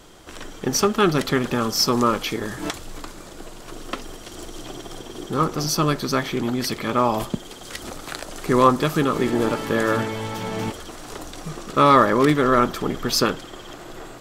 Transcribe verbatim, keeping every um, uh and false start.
And sometimes I turn it down so much here. No, it doesn't sound like there's actually any music at all. Okay, well I'm definitely not leaving that up there. Alright, we'll leave it around twenty percent.